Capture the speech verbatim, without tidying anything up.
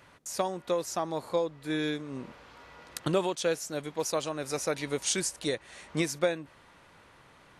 Są to samochody nowoczesne, wyposażone w zasadzie we wszystkie niezbędne